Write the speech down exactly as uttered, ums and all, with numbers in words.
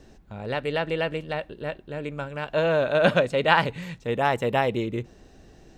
แลบลิ้นแลบลิ้นแลบลิ้นแลบแลบลิ้นมาข้างหน้าเออเออใช้ได้ใช้ได้ใช้ได้ดีดี